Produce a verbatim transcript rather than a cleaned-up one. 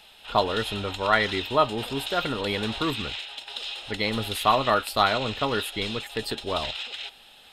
colors, and a variety of levels was definitely an improvement. The game has a solid art style and color scheme which fits it well.